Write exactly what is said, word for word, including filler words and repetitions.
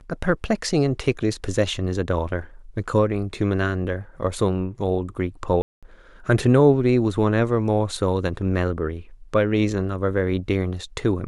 A perplexing and ticklish possession is a daughter, according to Menander or some old Greek poet, and to nobody was one ever more so than to Melbury, by reason of her very dearness to him.